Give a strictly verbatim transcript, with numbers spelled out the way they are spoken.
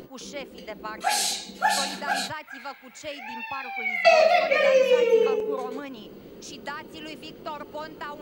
cu șefii de partid, solidarizați-vă cu cei din Parcul Izvor, solidarizați-vă cu românii și dați lui Victor Ponta